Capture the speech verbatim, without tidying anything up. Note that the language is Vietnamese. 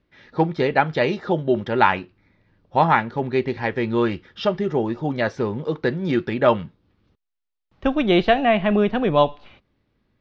Khống chế đám cháy không bùng trở lại. Hỏa hoạn không gây thiệt hại về người, song thiêu rụi khu nhà xưởng ước tính nhiều tỷ đồng. Thưa quý vị, sáng nay hai mươi tháng mười một,